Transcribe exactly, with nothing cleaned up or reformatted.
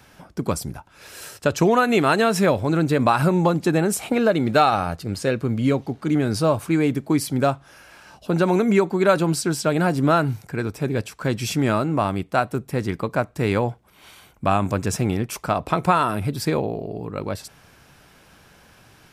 듣고 왔습니다. 자, 조은아님 안녕하세요. 오늘은 제 마흔 번째 되는 생일날입니다. 지금 셀프 미역국 끓이면서 프리웨이 듣고 있습니다. 혼자 먹는 미역국이라 좀 쓸쓸하긴 하지만 그래도 테디가 축하해 주시면 마음이 따뜻해질 것 같아요. 마흔 번째 생일 축하 팡팡 해주세요 라고 하셨습니다.